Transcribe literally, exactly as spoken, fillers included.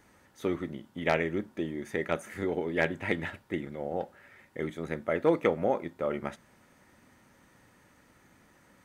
そういうふうにいられるっていう生活をやりたいなっていうのをうちの先輩と今日も言っておりました。